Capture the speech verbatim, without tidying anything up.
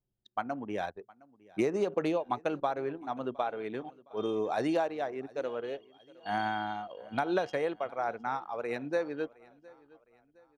பண்ண முடியாது. எது எப்படியோ மக்கள் பார்வையிலும் நமது பார்வையிலும் ஒரு அதிகாரியா இருக்கிறவரு நல்ல செயல்படுறாருன்னா அவர் எந்த வித